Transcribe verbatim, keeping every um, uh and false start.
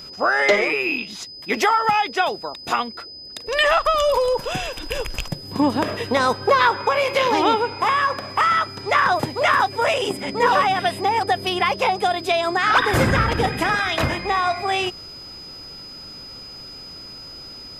Freeze! Your joyride's over, punk! No! What? No, no! What are you doing? Uh, help! Help! No! No, please! No, I have a snail to feed! I can't go to jail now! This is not a good time! No, please!